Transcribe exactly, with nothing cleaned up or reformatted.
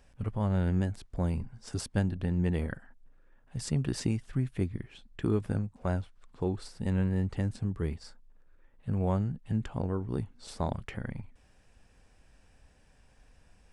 but upon an immense plain, suspended in midair, I seemed to see three figures, two of them clasped close in an intense embrace, and one intolerably solitary.